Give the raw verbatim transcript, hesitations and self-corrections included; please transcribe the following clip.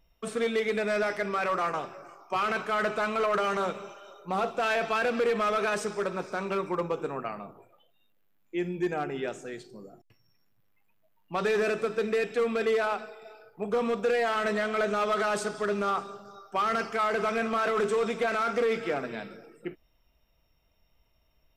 മുസ്ലിം ലീഗിന്റെ നേതാക്കന്മാരോടാണ്, പാണക്കാട് തങ്ങളോടാണ്, മഹത്തായ പാരമ്പര്യം അവകാശപ്പെടുന്ന തങ്ങൾ കുടുംബത്തിനോടാണ്. എന്തിനാണ് ഈ അസഹിഷ്ണുത? മതേതരത്വത്തിന്റെ ഏറ്റവും വലിയ മുഖമുദ്രയാണ് ഞങ്ങളെന്ന് അവകാശപ്പെടുന്ന പാണക്കാട് തങ്ങന്മാരോട് ചോദിക്കാൻ ആഗ്രഹിക്കുകയാണ് ഞാൻ.